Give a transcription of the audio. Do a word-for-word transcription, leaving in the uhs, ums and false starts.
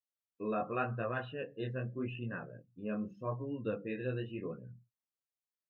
La planta baixa és encoixinada i amb sòcol de pedra de Girona.